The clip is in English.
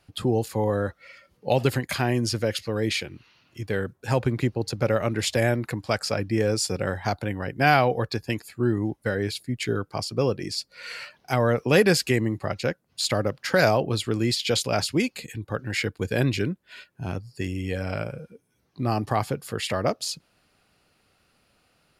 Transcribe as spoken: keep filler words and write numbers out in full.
tool for all different kinds of exploration, either helping people to better understand complex ideas that are happening right now or to think through various future possibilities. Our latest gaming project, Startup Trail, was released just last week in partnership with Engine, uh, the uh, nonprofit for startups.